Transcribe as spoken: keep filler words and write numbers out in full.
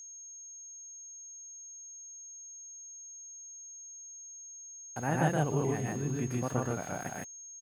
انا عايز اقول يعني بيتفرج